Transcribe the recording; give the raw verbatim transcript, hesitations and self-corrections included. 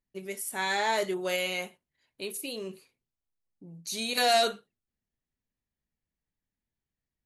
aniversário, é, enfim, dia